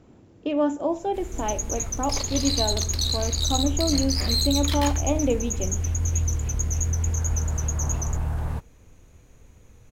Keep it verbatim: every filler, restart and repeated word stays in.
It was also the site where crops were developed for commercial use in Singapore and the region.